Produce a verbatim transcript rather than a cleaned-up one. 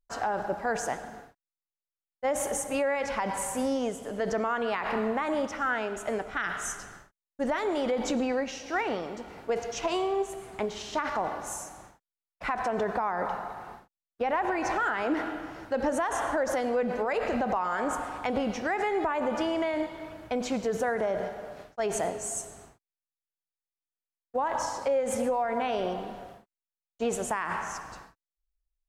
of the person. This spirit had seized the demoniac many times in the past, who then needed to be restrained with chains and shackles, kept under guard. Yet every time, the possessed person would break the bonds and be driven by the demon into deserted places. "What is your name?" Jesus asked.